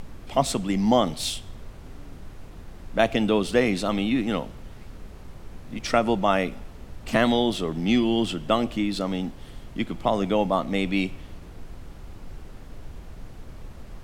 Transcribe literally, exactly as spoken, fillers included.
possibly months. Back in those days, I mean, you you know, you travel by camels or mules or donkeys. I mean, you could probably go about maybe